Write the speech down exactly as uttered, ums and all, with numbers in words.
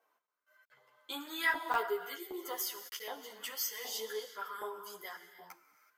Il n'y a pas de délimitation claire du diocèse géré par un vidame.